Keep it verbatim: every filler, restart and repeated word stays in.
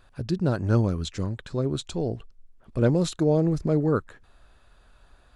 I did not know I was drunk till I was told, but I must go on with my work.